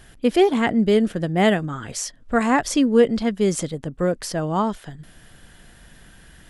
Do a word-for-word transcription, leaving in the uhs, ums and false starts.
If it hadn't been for the meadow mice, perhaps he wouldn't have visited the brook so often.